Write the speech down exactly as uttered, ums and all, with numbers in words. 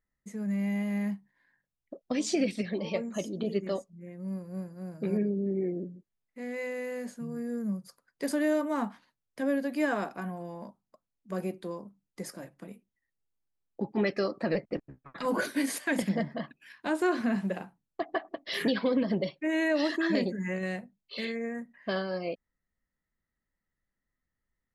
ですよね。美味しいですよね、やっぱり美味しい入れると。ですね。うんうんううんうん。ん。へえ、そういうのを作って、それはまあ、食べるときは、あの、バゲットですか、やっぱり。お米と食べてあ、お米で食べてる。あ、そうなんだ。日本なんで。ええ、面白いですはい。ね。ええはい。